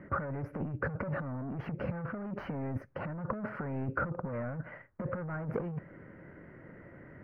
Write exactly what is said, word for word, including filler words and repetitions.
Produce that you cook at home, you should carefully choose chemical-free cookware that provides a